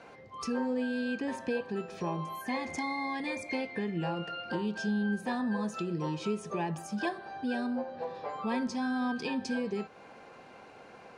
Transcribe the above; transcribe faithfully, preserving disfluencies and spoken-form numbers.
Two little speckled frogs sat on a speckled log, eating some most delicious grubs. Yum, yum. One jumped into the